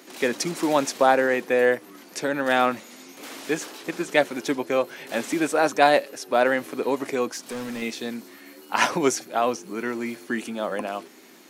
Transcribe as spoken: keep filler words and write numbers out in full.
Get a two for one splatter right there. Turn around. This hit this guy for the triple kill, and see this last guy splattering for the overkill extermination. I was I was literally freaking out right now.